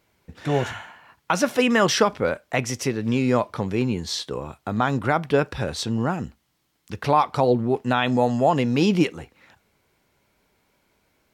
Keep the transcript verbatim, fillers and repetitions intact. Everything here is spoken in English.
Good. As a female shopper exited a New York convenience store, a man grabbed her purse and ran. The clerk called nine one one immediately.